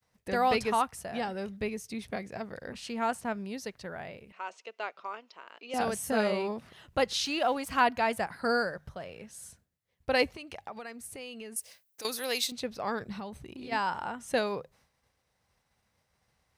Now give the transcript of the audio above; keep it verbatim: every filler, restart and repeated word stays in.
The they're biggest, all toxic. Yeah, the biggest douchebags ever. She has to have music to write. Has to get that content. Yeah. So it's so like, but she always had guys at her place. But I think what I'm saying is those relationships aren't healthy. Yeah. So